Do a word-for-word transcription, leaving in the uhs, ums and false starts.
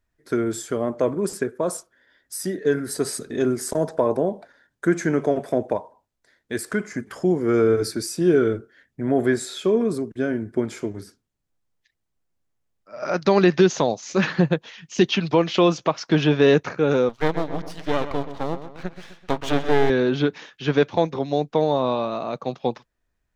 euh, sur un tableau s'effacent si elles, se- elles sentent, pardon, que tu ne comprends pas. Est-ce que tu trouves euh, ceci euh, une mauvaise chose ou bien une bonne chose? Euh, Dans les deux sens. C'est une bonne chose parce que je vais être euh, vraiment motivé à comprendre. Donc, je vais, je, je vais prendre mon temps à, à comprendre.